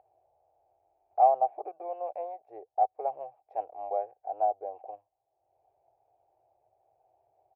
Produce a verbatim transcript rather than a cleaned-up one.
Awonafo dodo no enyi gye apla ho kyɛn mbɔre anaa banku.